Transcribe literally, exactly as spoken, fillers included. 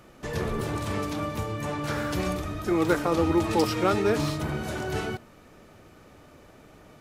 Hemos dejado grupos grandes